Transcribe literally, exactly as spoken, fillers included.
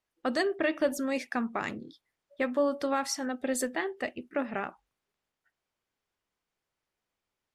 Один приклад з моїх кампаній: я балотувався на президента і програв.